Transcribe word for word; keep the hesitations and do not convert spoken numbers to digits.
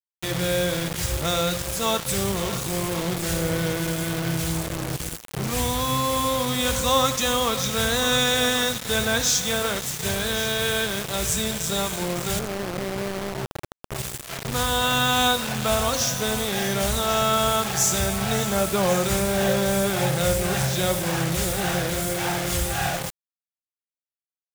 حتی تو خونه روی خاک حجره دلش گرفته از این زمونه من براش بمیرم سنی نداره هنوز جوونه